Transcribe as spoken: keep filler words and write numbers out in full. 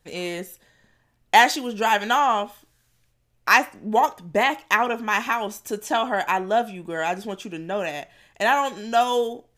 is as she was driving off, I walked back out of my house to tell her, I love you, girl. I just want you to know that. And I don't know